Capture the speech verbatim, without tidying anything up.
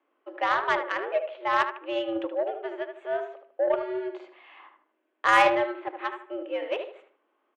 sogar mal angeklagt wegen Drogenbesitzes und einem verpassten Gerichtstermin